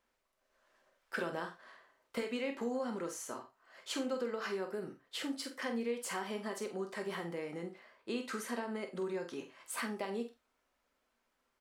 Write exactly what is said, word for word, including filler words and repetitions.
그러나 대비를 보호함으로써 흉도들로 하여금 흉측한 일을 자행하지 못하게 한 데에는 이 두 사람의 노력이 상당히